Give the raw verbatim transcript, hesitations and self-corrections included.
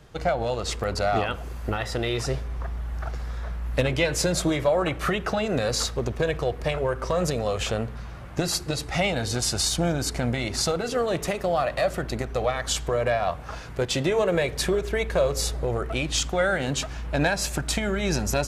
Look how well this spreads out. Yeah, nice and easy. And again, since we've already pre-cleaned this with the Pinnacle Paintwork Cleansing Lotion, this, this paint is just as smooth as can be. So it doesn't really take a lot of effort to get the wax spread out. But you do want to make two or three coats over each square inch, and that's for two reasons. That's